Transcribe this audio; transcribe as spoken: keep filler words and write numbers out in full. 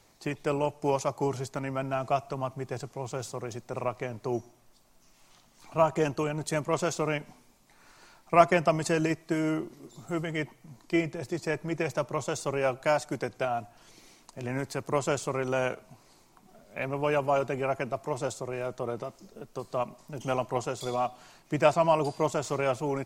Sitten loppuosa kurssista niin mennään katsomaan, miten se prosessori sitten rakentuu. rakentuu. Ja nyt siihen prosessorin rakentamiseen liittyy hyvinkin kiinteästi se, että miten sitä prosessoria käskytetään. Eli nyt se prosessorille, emme voi vain jotenkin rakentaa prosessoria ja todeta, että tota, nyt meillä on prosessori, vaan pitää samalla kun prosessoria suunnitella,